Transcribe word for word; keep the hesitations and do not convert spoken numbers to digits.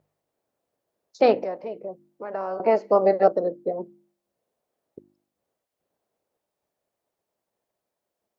ठीक है, ठीक है, मैं डाल के इसको भी रख देती हूँ।